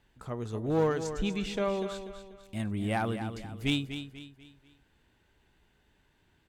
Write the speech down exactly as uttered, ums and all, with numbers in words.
covers awards, T V shows, and reality T V.